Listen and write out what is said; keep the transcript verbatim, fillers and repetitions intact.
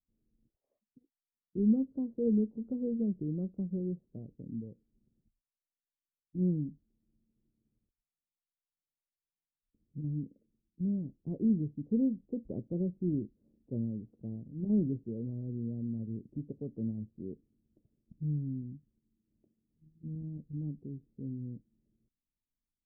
馬カフェ、猫カフェじゃなくて馬カフェですか、今度。うん。なんねえ、あ、いいですね。それちょっと新しいじゃないですか。ないですよ、周りにあんまり。聞いたことないし。うん。ねえ、馬と一緒に。